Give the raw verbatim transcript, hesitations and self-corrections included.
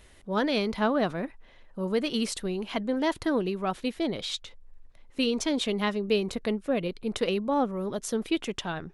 One end, however, over the east wing had been left only roughly finished, the intention having been to convert it into a ballroom at some future time.